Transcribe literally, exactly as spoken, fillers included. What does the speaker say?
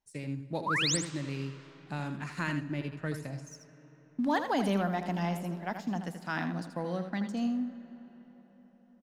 in what was originally um, a handmade process. One way they were mechanizing production at this time was roller printing.